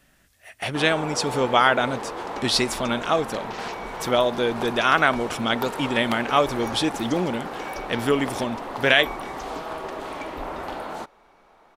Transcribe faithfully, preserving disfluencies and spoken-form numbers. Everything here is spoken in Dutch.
hebben zij helemaal niet zoveel waarde aan het bezit van een auto. Terwijl de, de, de aanname wordt gemaakt dat iedereen maar een auto wil bezitten. Jongeren hebben veel liever gewoon bereik.